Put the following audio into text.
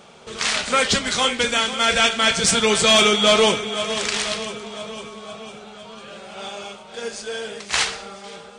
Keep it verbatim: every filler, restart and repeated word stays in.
اونا که میخوان بدن مدد مجلس روزال الله رو